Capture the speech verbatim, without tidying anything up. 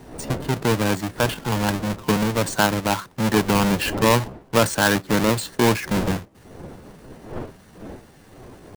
کسی که به وظیفش عمل میکنه و سر وقت میره دانشگاه و سر کلاس فحش میده.